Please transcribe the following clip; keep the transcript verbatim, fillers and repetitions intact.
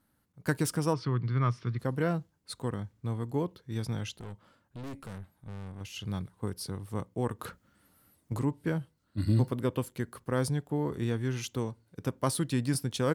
Как я сказал, сегодня двенадцатое декабря, скоро Новый год. Я знаю, что Лика, э, ваша жена, находится в орг-группе по Мгм. подготовке к празднику. И я вижу, что это, по сути, единственный человек,